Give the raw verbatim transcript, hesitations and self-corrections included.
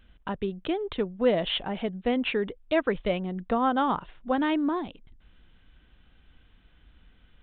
I begin to wish I had ventured everything and gone off when I might.